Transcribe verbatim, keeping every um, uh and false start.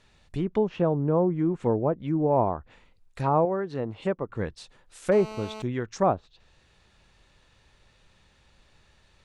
People shall know you for what you are, cowards and hypocrites, faithless to your trust.